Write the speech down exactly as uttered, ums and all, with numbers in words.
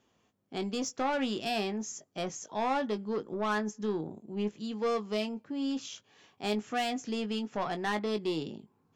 And this story ends as all the good ones do, with evil vanquished and friends living for another day.